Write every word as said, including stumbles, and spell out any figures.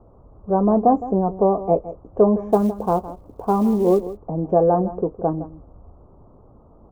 Ramada Singapore at Zhongshan Park, Palm Road and Jalan Tukang.